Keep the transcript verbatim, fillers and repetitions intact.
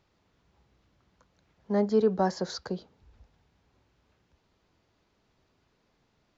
на дерибасовской